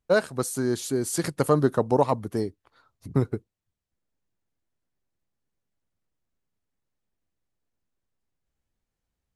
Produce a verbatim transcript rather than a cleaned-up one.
فراخ بس الش- السيخ التفاهم بيكبروه حبتين.